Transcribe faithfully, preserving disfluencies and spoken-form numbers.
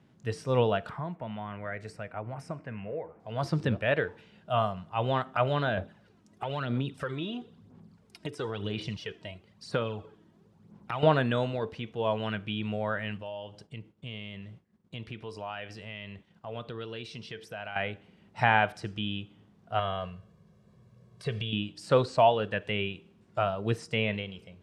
this little like hump I'm on where I just like I want something more. I want something better. Um, I want I want to I want to meet. For me, it's a relationship thing. So I want to know more people. I want to be more involved in in in people's lives, and I want the relationships that I have to be um, to be so solid that they uh, withstand anything.